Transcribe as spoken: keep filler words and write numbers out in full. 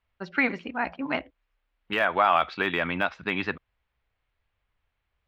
was previously working with. Yeah, wow, absolutely. I mean, that's the thing, is it